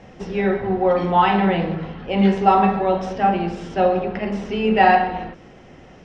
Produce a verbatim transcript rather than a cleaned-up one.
Here who were minoring in Islamic world studies. So you can see that